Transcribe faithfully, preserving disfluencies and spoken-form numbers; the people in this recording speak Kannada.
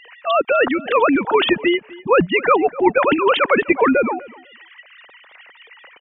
ಆತ ಯುದ್ಧವನ್ನು ಘೋಷಿಸಿ ವಜ್ಜಿಕ ಒಕ್ಕೂಟವನ್ನು ವಶಪಡಿಸಿಕೊಂಡನು.